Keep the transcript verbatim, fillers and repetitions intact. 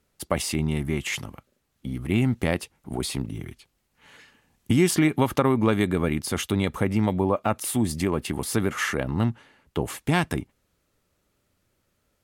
спасения вечного. Евреям пять, восемь, девять. Если во второй главе говорится, что необходимо было Отцу сделать его совершенным, то в пятой